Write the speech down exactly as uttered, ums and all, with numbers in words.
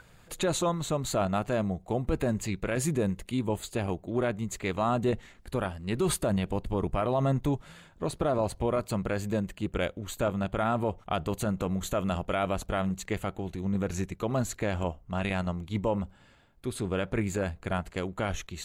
Časom som sa na tému kompetencií prezidentky vo vzťahu k úradníckej vláde, ktorá nedostane podporu parlamentu, rozprával s poradcom prezidentky pre ústavné právo a docentom ústavného práva z Právnickej fakulty Univerzity Komenského Marianom Gibom. Tu sú v repríze krátke ukážky z